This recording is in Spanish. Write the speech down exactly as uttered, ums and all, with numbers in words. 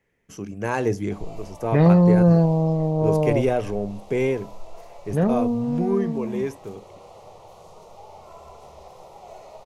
urinales, viejo. Los estaba pateando. Los No, quería romper. Estaba muy no. molesto.